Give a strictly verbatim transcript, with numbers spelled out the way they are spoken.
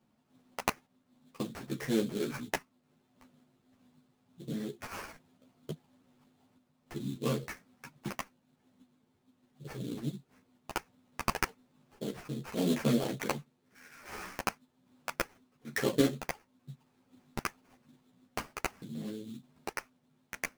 the curve version. Where it didn't work. Mm-hmm. That's anything like that. Copy. And then